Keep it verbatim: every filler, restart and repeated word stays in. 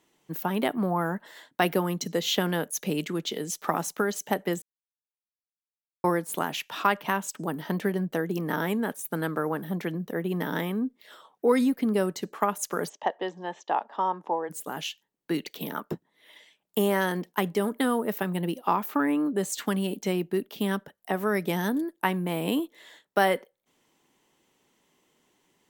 And find out more by going to the show notes page, which is prosperouspetbusiness forward slash podcast one thirty-nine. That's the number one thirty-nine. Or you can go to prosperouspetbusiness.com forward slash bootcamp. And I don't know if I'm going to be offering this twenty-eight day bootcamp ever again. I may, but